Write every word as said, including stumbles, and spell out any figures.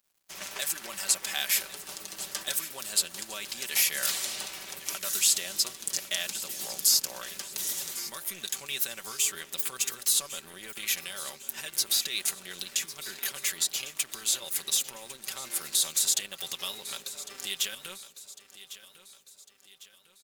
Everyone has a passion. Everyone has a new idea to share. Another stanza to add to the world's story. Marking the twentieth anniversary of the first Earth Summit in Rio de Janeiro, heads of state from nearly two hundred countries came to Brazil for the sprawling conference on sustainable development. The agenda?